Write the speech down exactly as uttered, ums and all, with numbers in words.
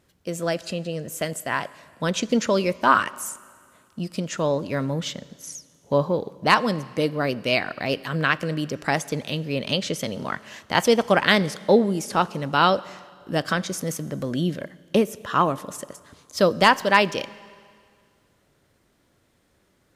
is life-changing in the sense that once you control your thoughts, you control your emotions. Whoa, that one's big right there, right? I'm not going to be depressed and angry and anxious anymore. That's why the Quran is always talking about the consciousness of the believer. It's powerful, sis. So that's what I did.